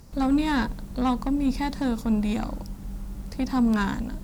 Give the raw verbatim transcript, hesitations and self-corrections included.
แล้วเนี่ยเราก็มีแค่เธอคนเดียวที่ทำงานอะ